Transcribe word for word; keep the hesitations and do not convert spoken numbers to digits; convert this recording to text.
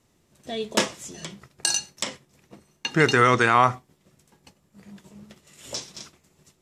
低骨子。邊個掉喺我地下啊？